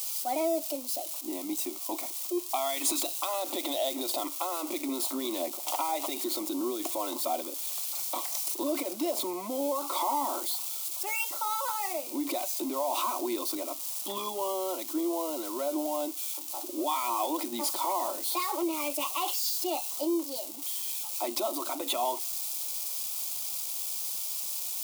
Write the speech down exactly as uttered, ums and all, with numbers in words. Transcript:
What I was going to say. Yeah, me too. Okay. All right, it says that I'm picking the egg this time. I'm picking this green egg. I think there's something really fun inside of it. Look at this. More cars. Three cars. We've got, and they're all Hot Wheels. We got a blue one, a green one, and a red one. Wow, look at these cars. That one has an extra engine. It does. Look, I bet y'all...